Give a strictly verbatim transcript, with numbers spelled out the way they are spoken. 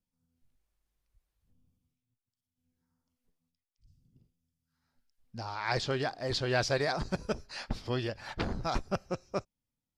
No, eso ya, eso ya sería. Oye,